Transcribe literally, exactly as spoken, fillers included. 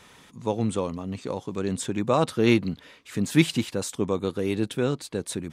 Warum soll man nicht auch über den Zölibat reden? Ich finde es wichtig, dass darüber geredet wird. Der Zölibat